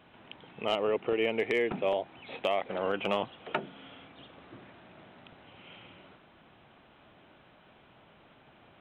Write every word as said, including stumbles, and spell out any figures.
Not real pretty under here. It's all stock and original.